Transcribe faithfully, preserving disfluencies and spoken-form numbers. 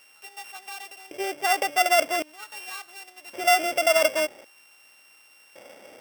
చౌటప్పల్ వరకు నూట యాభై ఎనిమిది కిలోమీటర్ల వరకు